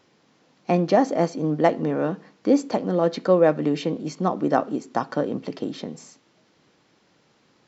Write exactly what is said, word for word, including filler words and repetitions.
and just as in Black Mirror, this technological revolution is not without its darker implications